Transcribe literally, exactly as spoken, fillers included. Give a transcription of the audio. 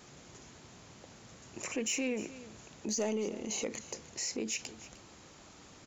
включи в зале эффект свечки